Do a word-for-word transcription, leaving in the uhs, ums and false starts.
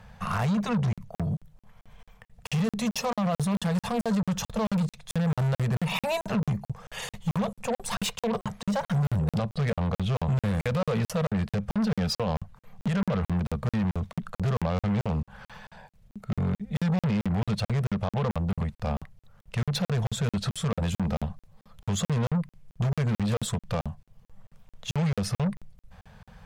아이들도 있고 길에 뛰쳐나가서 자기 상사 집을 쳐들어가기 직전에 만나게 되는 행인들도 있고 이건 조금 상식적으로 나쁘지 않나요? 나쁘게 안 가죠. 네. 게다가 이 사람이 재판정에서 이런 말을 합니다. 거의 그대로 말하면 그 일본이 모두 자기들을 바보로 만들고 있다. 경찰의 호소에도 접수를 안 해준다. 조선인은 누구에게 의지할 수 없다. 지옥에 가서